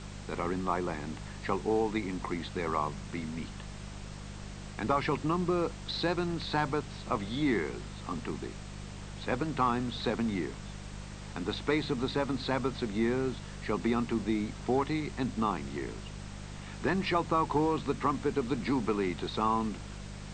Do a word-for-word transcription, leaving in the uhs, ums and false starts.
that are in thy land, shall all the increase thereof be meat. And thou shalt number seven Sabbaths of years unto thee, seven times seven years. And the space of the seven Sabbaths of years shall be unto thee forty and nine years. Then shalt thou cause the trumpet of the Jubilee to sound,